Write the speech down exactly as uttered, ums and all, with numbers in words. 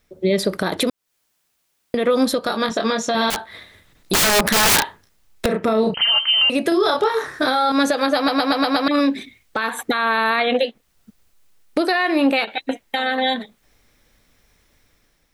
Dia suka, cuma cenderung suka masak-masak yang kayak berbau gitu apa? eh, masak-masak mak- mak- mak- mak- mak- mak- pasta yang kayak bukan yang kayak pasta.